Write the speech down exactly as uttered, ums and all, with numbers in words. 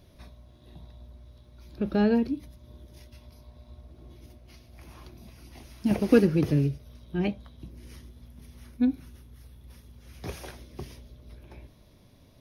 これ上がり？じゃあここで拭いてあげる。はい。うん。